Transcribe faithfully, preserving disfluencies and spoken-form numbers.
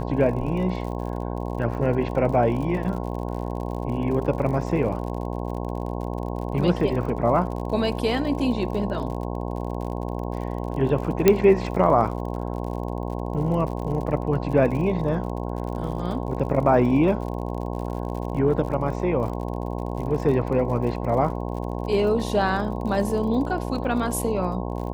de Galinhas, já fui uma vez pra Bahia e outra pra Maceió. E Como você, é que... já foi pra lá? Como é que é? Não entendi, perdão. Eu já fui três vezes pra lá. Uma, uma pra Porto de Galinhas, né? Uhum. Outra pra Bahia e outra pra Maceió. E você, já foi alguma vez pra lá? Eu já, mas eu nunca fui pra Maceió.